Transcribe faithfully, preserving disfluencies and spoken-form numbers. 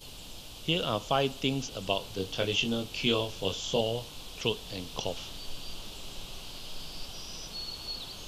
Here are five things about the traditional cure for sore throat and cough.